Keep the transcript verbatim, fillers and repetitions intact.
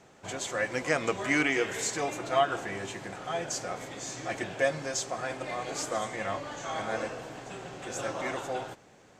Just right, and again, the beauty of still photography is you can hide stuff. I could bend this behind the model's thumb, you know, and then it gives that beautiful